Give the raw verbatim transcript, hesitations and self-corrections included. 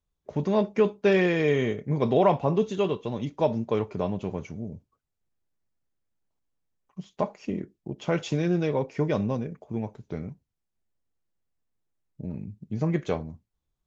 고등학교 때, 그러니까 너랑 반도 찢어졌잖아. 이과, 문과 이렇게 나눠져가지고. 그래서 딱히 뭐잘 지내는 애가 기억이 안 나네, 고등학교 때는. 음, 인상 깊지 않아.